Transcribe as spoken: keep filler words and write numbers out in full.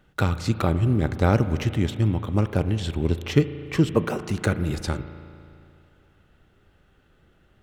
کاغذی کامہ ہُند مقدار وُچھِتھ یۄس مےٚ مکمل کرنٕچ ضرورت چھےٚ، چھُس بہٕ غلطی کرٕنہِ یژھان۔